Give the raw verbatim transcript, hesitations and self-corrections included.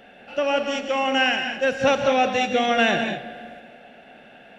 सत्यवादी कौन है ते सत्यवादी कौन है?